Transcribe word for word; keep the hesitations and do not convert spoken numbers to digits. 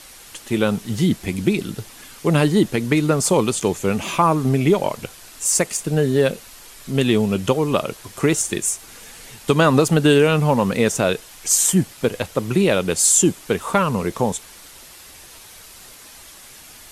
till en JPEG-bild. Och den här JPEG-bilden såldes då för en halv miljard. sextionio miljoner dollar på Christie's. De enda som är dyrare än honom är så här superetablerade superstjärnor i konst.